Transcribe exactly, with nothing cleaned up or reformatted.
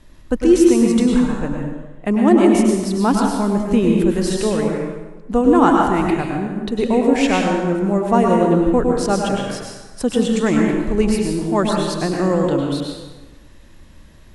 But these things do happen, and one instance must form a theme for this story, though not, thank heaven, to the overshadowing of more vital and important subjects, such as drink, policemen, horses, and earldoms.